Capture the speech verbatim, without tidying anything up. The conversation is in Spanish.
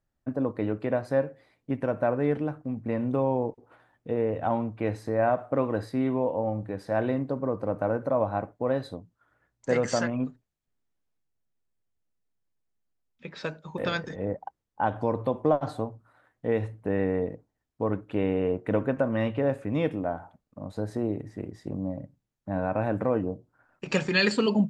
lo que yo quiera hacer y tratar de irlas cumpliendo, eh, aunque sea progresivo o aunque sea lento, pero tratar de trabajar por eso. Pero Exacto, también exacto, eh, justamente. eh, a corto plazo, este, porque creo que también hay que definirla. No sé si, si, si me, me agarras el rollo. Es que al final eso es lo